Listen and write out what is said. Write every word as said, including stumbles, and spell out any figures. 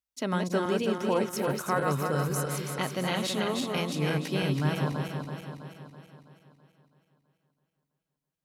among the leading ports for cargo flows at the national and European level.